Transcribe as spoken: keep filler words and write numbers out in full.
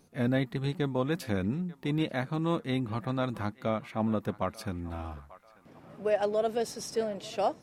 এনআইটিভিকে বলেছেন তিনি এখনো এই ঘটনার ধাক্কা সামলাতে পারছেন না। A lot of us are still in shock.